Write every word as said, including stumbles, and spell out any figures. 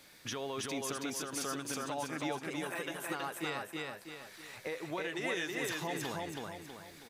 Joel Osteen sermons, sermons, sermons, and it's all going to be okay. That's not it. What it is is humbling.